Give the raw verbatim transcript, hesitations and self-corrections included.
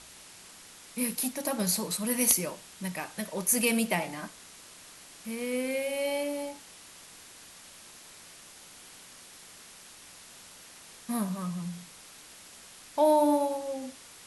いや、きっと多分そ、それですよ。なんか、なんかお告げみたいな。へえ。うんうんうん。おー。